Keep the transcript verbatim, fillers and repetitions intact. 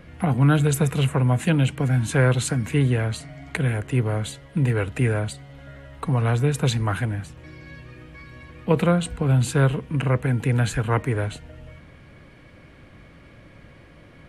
Algunas de estas transformaciones pueden ser sencillas, creativas, divertidas, como las de estas imágenes. Otras pueden ser repentinas y rápidas.